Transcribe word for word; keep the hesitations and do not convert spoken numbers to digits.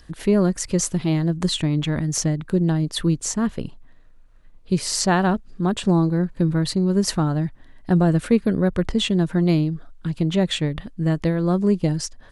Felix kissed the hand of the stranger and said, "Good night, sweet Safie." He sat up much longer, conversing with his father, and by the frequent repetition of her name, I conjectured that their lovely guest